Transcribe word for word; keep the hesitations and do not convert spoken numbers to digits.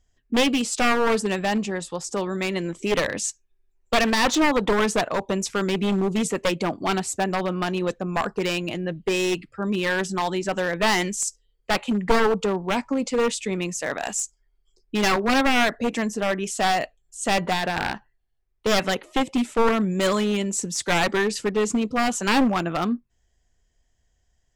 Maybe Star Wars and Avengers will still remain in the theaters. But imagine all the doors that opens for maybe movies that they don't want to spend all the money with the marketing and the big premieres and all these other events that can go directly to their streaming service. You know, one of our patrons had already said, said that uh, they have like fifty-four million subscribers for Disney Plus, and I'm one of them.